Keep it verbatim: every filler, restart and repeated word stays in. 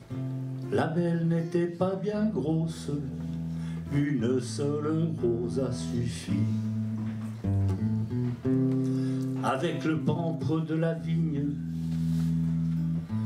La belle n'était pas bien grosse, une seule rose a suffi. Avec le pampre de la vigne,